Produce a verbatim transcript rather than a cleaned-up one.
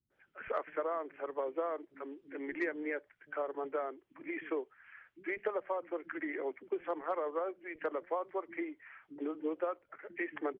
افسران، سربازان، ملي امنیت کارمندان، پولیسو دوی تلفات ورکړي او اوس هم هر ورځ دوی تلفات ورکړي. نو دا هیڅ